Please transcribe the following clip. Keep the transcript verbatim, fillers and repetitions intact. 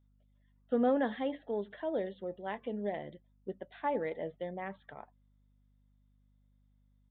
Pomona High School's colors were black and red, with the pirate as their mascot.